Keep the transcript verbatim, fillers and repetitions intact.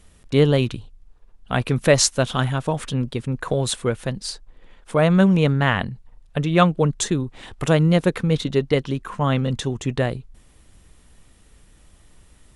Dear lady, I confess that I have often given cause for offence, for I am only a man, and a young one too, but I never committed a deadly crime until today.